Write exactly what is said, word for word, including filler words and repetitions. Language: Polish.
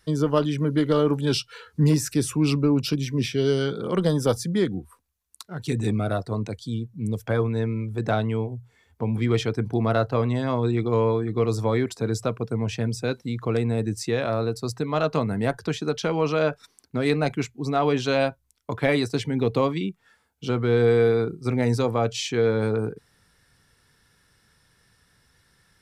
Organizowaliśmy bieg, ale również miejskie służby, uczyliśmy się organizacji biegów. A kiedy maraton taki no, w pełnym wydaniu, bo mówiłeś o tym półmaratonie, o jego, jego rozwoju, czterysta, potem osiemset i kolejne edycje, ale co z tym maratonem? Jak to się zaczęło, że no jednak już uznałeś, że okej, okay, jesteśmy gotowi, żeby zorganizować... E...